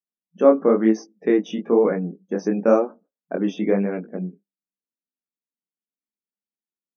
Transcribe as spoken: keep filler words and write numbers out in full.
John Purvis, Tay Chee Toh, and Jacinta Abisheganaden.